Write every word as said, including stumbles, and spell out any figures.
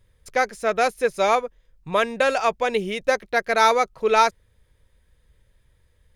वयस्क सदस्यसभ मण्डल अपन हितक टकरावक खुलासा।